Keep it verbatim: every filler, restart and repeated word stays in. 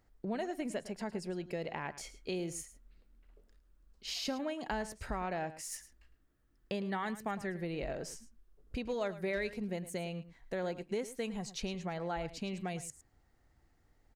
one of the things that TikTok is really good at is showing us products in non-sponsored videos. People are very convincing. They're like, this thing has changed my life, changed my